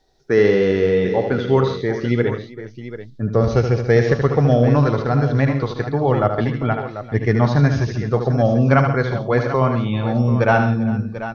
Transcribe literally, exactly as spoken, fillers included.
este, open source, que es libre. Entonces, este, ese fue como uno de los grandes méritos que tuvo la película, de que no se necesitó como un gran presupuesto ni un gran